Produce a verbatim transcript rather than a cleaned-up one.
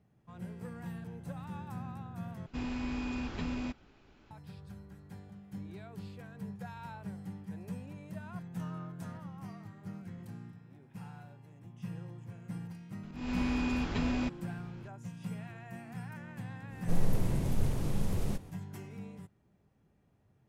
On a veranda, watched the ocean batter beneath a pond. You have any children around us?